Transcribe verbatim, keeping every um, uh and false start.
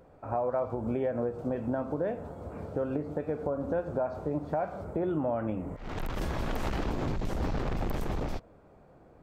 Howrah, Hooghly and West মেদিনীপুরে চল্লিশ থেকে পঞ্চাশ গাস্টিং শার্ট টিল মর্নিং।